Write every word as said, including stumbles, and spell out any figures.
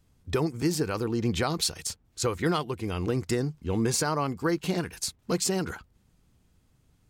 don't visit other leading job sites. So if you're not looking on LinkedIn, you'll miss out on great candidates like Sandra.